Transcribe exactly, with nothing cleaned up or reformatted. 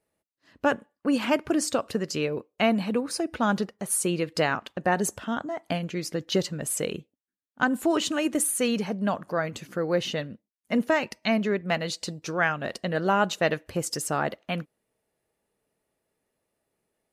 But we had put a stop to the deal and had also planted a seed of doubt about his partner Andrew's legitimacy. Unfortunately, the seed had not grown to fruition. In fact, Andrew had managed to drown it in a large vat of pesticide and